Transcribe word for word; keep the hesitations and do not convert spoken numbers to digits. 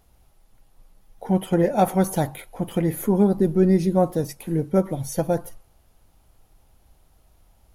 Contre les havresacs, contre les fourrures des bonnets gigantesques, le peuple en savatait.